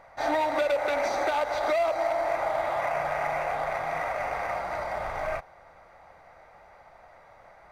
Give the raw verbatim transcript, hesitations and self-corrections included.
room that have been snatched up.